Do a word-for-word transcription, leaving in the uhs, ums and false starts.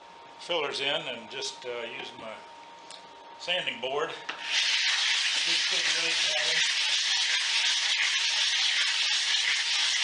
fillers in and just uh, using my sanding board. Big figure eight pattern.